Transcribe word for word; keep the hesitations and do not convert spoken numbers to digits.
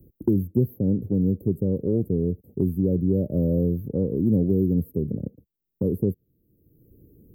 is different when your kids are older is the idea of, uh, you know, where you're going to stay the night. Right? So